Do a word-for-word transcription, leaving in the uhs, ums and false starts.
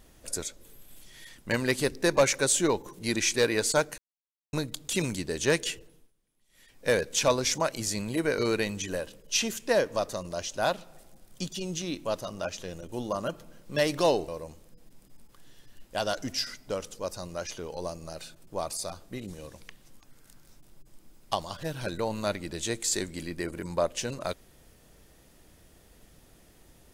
Memlekette başkası yok. Girişler yasak mı? Kim gidecek? Evet, çalışma izinli ve öğrenciler. Çifte vatandaşlar ikinci vatandaşlığını kullanıp may go diyorum. Ya da üç dört vatandaşlığı olanlar varsa bilmiyorum. Ama herhalde onlar gidecek sevgili Devrim Barçın.